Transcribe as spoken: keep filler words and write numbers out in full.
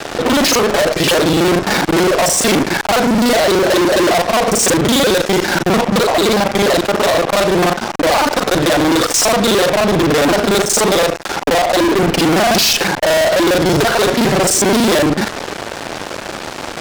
نشر الاعتجاليين من الصين. هذه هي الآفات السلبية التي نقبل عليها في الفترة القادمة. وأعتقد يعني الاقتصاد الياباني بالبيانات التي صدرت والانكماش الذي دخل فيه رسميا